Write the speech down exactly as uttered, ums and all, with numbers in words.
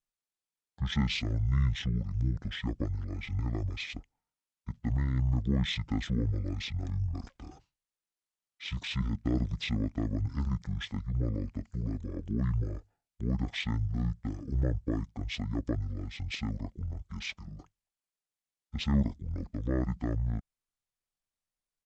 Kyseessä on niin suuri muutos japanilaisen elämässä, että me emme voi sitä suomalaisina ymmärtää. Siksi he tarvitsevat aivan erityistä Jumalalta tulevaa voimaa voidakseen löytää oman paikkansa japanilaisen seurakunnan keskellä. Ja seurakunnalta vaaditaan myös